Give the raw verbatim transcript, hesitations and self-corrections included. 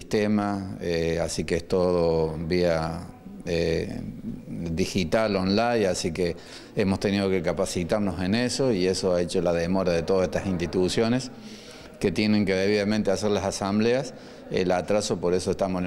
Sistema, eh, así que es todo vía eh, digital, online, así que hemos tenido que capacitarnos en eso y eso ha hecho la demora de todas estas instituciones que tienen que debidamente hacer las asambleas, el atraso, por eso estamos en